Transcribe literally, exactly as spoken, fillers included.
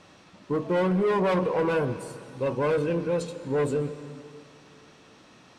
Who told you about omens? The boy's interest was in